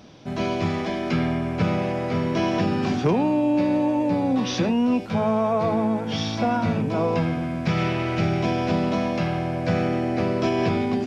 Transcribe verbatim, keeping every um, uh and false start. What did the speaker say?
Tusen korsar nåd.